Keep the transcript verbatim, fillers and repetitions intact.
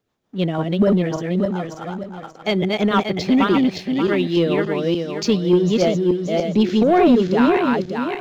you know, and when there's an an opportunity for you to use it before you die.